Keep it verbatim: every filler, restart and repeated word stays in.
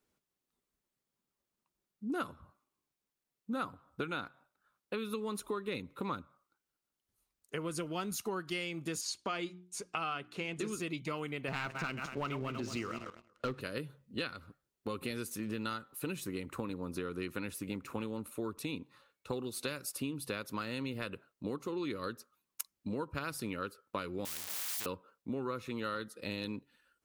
No. No, they're not. It was a one-score game. Come on. It was a one-score game despite uh, Kansas was, City going into halftime twenty-one to zero. Okay, yeah. Well, Kansas City did not finish the game twenty-one zero. They finished the game twenty-one fourteen. Total stats, team stats, Miami had more total yards, more passing yards by one, so more rushing yards, and